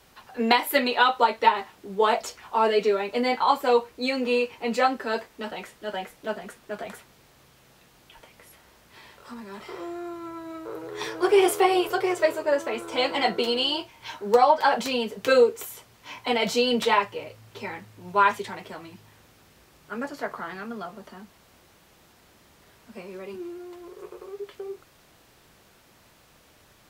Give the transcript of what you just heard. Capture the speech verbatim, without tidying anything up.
messing me up like that. What are they doing? And then also Yoongi and Jungkook. No thanks, no thanks, no thanks, no thanks. No thanks. Oh my god. Look at his face, look at his face, look at his face. Tim in a beanie, rolled up jeans, boots, and a jean jacket. Karen, why is he trying to kill me? I'm about to start crying. I'm in love with him. Okay, you ready?